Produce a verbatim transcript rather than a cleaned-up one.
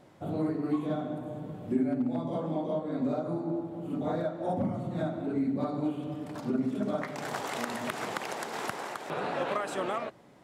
seluruh Indonesia dengan motor-motor yang baru supaya operasinya lebih bagus, lebih cepat, operasional.